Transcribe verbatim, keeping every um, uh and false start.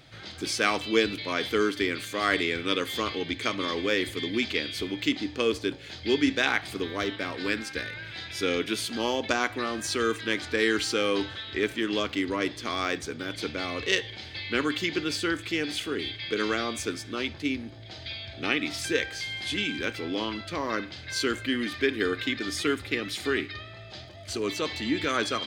the south winds by Thursday and Friday, and another front will be coming our way for the weekend. So we'll keep you posted. We'll be back for the Wipeout Wednesday. So just small background surf next day or so, if you're lucky, right tides, and that's about it. Remember keeping the surf cams free. Been around since nineteen ninety-six. Gee, that's a long time. Surf Guru's been here. We're keeping the surf cams free. So it's up to you guys out